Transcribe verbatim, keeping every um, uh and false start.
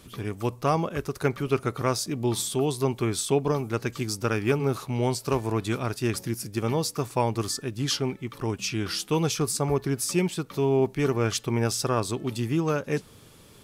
Смотри, вот там этот компьютер как раз и был создан, то есть собран для таких здоровенных монстров вроде эр ти экс тридцать девяносто, Founders Edition и прочие. Что насчет самой тридцать семьдесят, то первое, что меня сразу удивило, это